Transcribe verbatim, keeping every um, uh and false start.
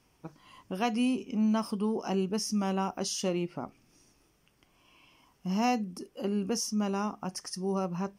غادي ناخدو البسملة الشريفة. هاد البسملة غتكتبوها بهاد